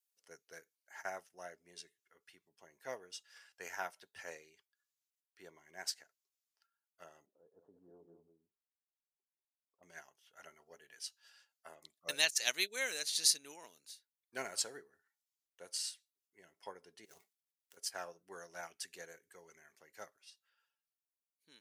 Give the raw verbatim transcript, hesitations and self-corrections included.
that, that have live music of people playing covers, they have to pay B M I and ASCAP. Um, it's a yearly amount. I don't know what it is. Um, and that's everywhere? Or that's just in New Orleans? No, no, it's everywhere. That's, you know, part of the deal. That's how we're allowed to get it, go in there and play covers. Hmm.